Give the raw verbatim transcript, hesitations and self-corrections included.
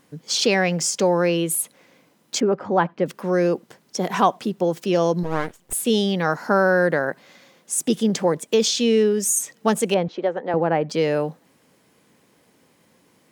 sharing stories to a collective group to help people feel more seen or heard, or speaking towards issues. Once again, she doesn't know what I do.